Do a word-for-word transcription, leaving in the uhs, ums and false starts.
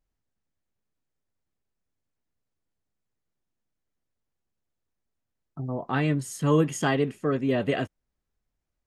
Oh, I am so excited for the uh, the